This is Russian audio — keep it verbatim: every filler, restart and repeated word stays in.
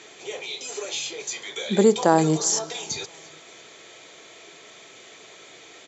британец